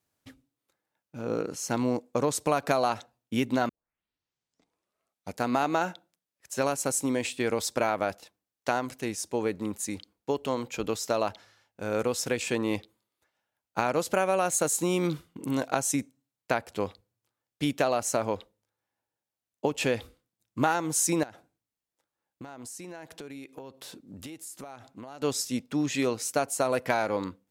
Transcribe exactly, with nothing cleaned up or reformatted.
sa mu rozplakala jedna a tá mama chcela sa s ním ešte rozprávať tam v tej spovednici, po tom, čo dostala rozhrešenie. A rozprávala sa s ním asi takto. Pýtala sa ho: Oče, mám syna. Mám syna, ktorý od detstva, mladosti túžil stať sa lekárom.